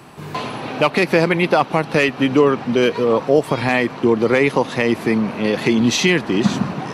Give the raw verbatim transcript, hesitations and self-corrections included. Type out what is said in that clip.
Nou kijk, we hebben niet de apartheid die door de uh, overheid, door de regelgeving uh, geïnitieerd is.